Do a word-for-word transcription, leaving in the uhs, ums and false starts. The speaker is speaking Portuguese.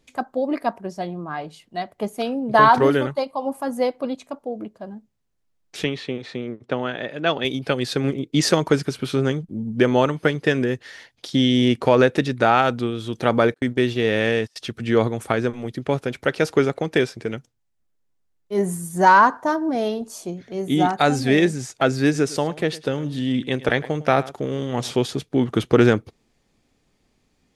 política pública para os animais, né? Porque sem dados controle, não né? tem como fazer política pública, né? Sim, sim, sim. Então, é, não, então isso, é, isso é uma coisa que as pessoas nem demoram para entender, que coleta de dados, o trabalho que o I B G E, esse tipo de órgão faz é muito importante para que as coisas aconteçam, entendeu? Exatamente, E às exatamente. vezes, às vezes é só uma questão de entrar em contato com as forças públicas, por exemplo.